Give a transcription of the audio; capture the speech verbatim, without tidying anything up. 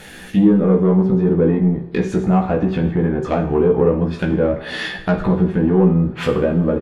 vielen oder so muss man sich halt überlegen, ist das nachhaltig, wenn ich mir den jetzt reinhole, oder muss ich dann wieder eins Komma fünf Millionen verbrennen, weil